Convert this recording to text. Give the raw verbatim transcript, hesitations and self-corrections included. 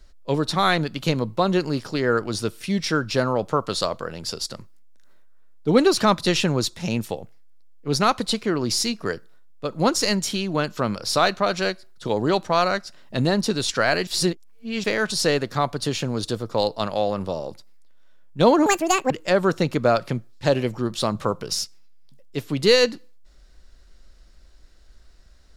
Over time, it became abundantly clear it was the future general-purpose operating system. The Windows competition was painful. It was not particularly secret, but once N T went from a side project to a real product and then to the strategy, it's fair to say the competition was difficult on all involved. No one who went through that would ever think about competitive groups on purpose. If we did,